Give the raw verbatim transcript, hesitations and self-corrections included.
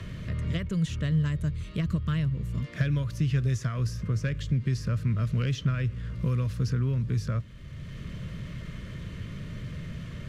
Rettungsstellenleiter Jakob Meyerhofer. Hell macht sicher das aus, von Sechsten bis auf dem, auf dem Restnei oder von Salurn bis auf